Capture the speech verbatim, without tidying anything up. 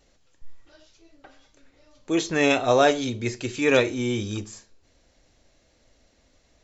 пышные оладьи без кефира и яиц